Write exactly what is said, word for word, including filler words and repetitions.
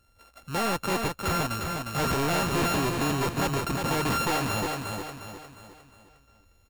Maricopa County has a long history of being a Republican Party stronghold.